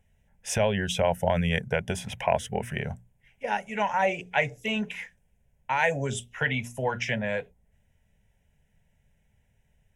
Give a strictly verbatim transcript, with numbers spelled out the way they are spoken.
sell yourself on the that this is possible for you? Yeah, you know, I I think I was pretty fortunate